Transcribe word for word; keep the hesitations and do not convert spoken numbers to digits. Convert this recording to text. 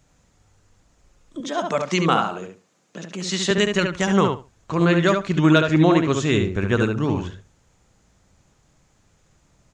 Già partì male, perché si sedette al piano con negli occhi due lacrimoni così per via del blues.